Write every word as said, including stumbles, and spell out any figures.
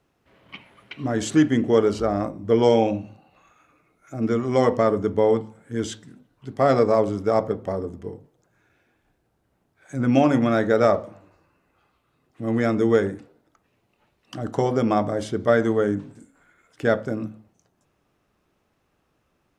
My sleeping quarters are below, on the lower part of the boat. Is the pilot house is the upper part of the boat. In the morning when I got up, when we were on the way, I called them up. I said, by the way, Captain,